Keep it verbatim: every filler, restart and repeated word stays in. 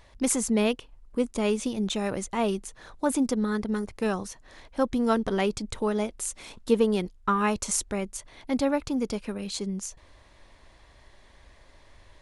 Missus Meg, with Daisy and Joe as aides, was in demand among the girls, helping on belated toilettes, giving an eye to spreads, and directing the decorations.